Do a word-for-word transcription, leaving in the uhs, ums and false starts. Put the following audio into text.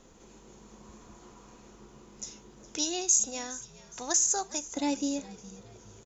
песня по высокой траве.